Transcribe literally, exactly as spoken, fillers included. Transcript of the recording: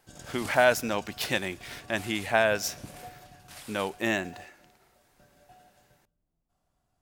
who has no beginning and he has no end.